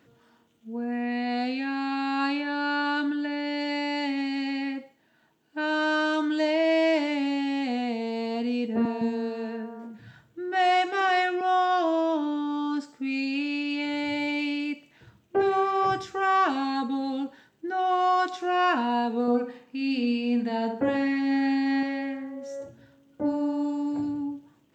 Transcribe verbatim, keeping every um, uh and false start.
Way I am led, I'm led it hurts. May my wrongs create no trouble, no trouble in that breast.